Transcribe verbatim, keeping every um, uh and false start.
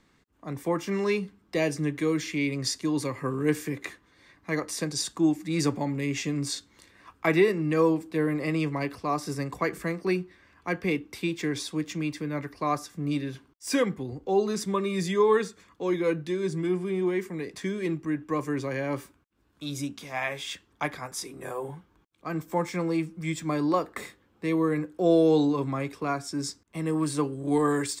Unfortunately, Dad's negotiating skills are horrific. I got sent to school for these abominations. I didn't know if they're in any of my classes, and quite frankly, I'd pay a teacher to switch me to another class if needed. Simple. All this money is yours. All you gotta do is move me away from the two inbred brothers I have. Easy cash. I can't say no. Unfortunately, due to my luck, they were in all of my classes, and it was the worst.